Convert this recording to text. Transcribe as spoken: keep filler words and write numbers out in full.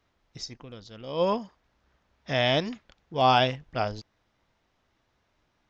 is equal to zero and y plus